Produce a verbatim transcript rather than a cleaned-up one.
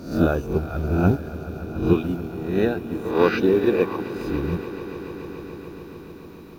Leistung anbelangt, so liegen eher die Vorschläge der Kommission